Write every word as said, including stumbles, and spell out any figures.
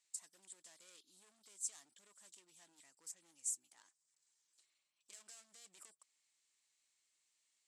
자금 조달에 이용되지 않도록 하기 위함이라고 설명했습니다. 이런 가운데 미국